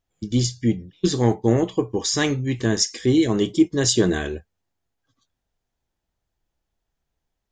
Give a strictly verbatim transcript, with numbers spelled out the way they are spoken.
Il dispute douze rencontres pour cinq buts inscrits en équipe nationale.